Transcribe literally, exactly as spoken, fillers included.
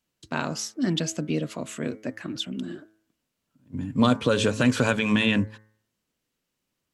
spouse, and just the beautiful fruit that comes from that. My pleasure. Thanks for having me. And